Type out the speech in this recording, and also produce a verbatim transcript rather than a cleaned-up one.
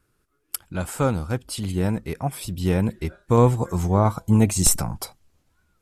La faune reptilienne et amphibienne est pauvre voire inexistante.